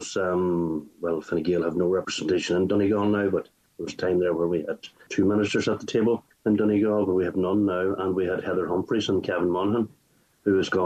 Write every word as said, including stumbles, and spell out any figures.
Um, well, Fine Gael have no representation in Donegal now, but there was a time there where we had two ministers at the table in Donegal, but we have none now, and we had Heather Humphreys and Kevin Monaghan, who has gone